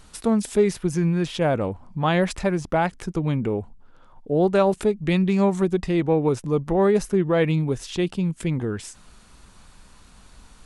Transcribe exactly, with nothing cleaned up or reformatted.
Stone's face was in the shadow. Myers had his back to the window. Old Elphick, bending over the table, was laboriously writing with shaking fingers.